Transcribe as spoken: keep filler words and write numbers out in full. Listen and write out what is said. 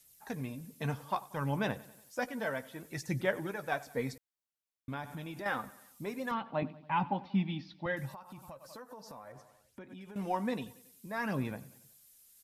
could mean in a hot thermal minute. Second direction is to get rid of that space, Mac Mini down. Maybe not like Apple T V squared hockey puck circle size, but even more mini, nano even.